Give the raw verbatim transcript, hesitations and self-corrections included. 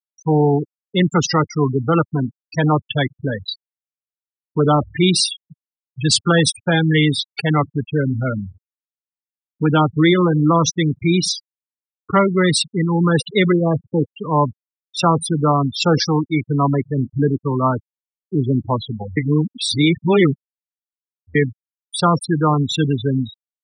for infrastructural development cannot take place. Without peace, displaced families cannot return home. Without real and lasting peace, progress in almost every aspect of South Sudan's social, economic and political life is impossible. South Sudan citizens